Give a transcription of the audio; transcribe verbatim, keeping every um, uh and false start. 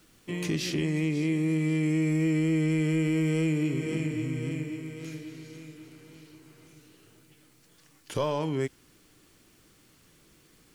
کشید تا